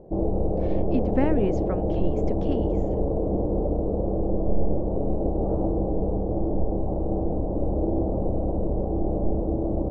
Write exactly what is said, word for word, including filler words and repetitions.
It varies from case to case.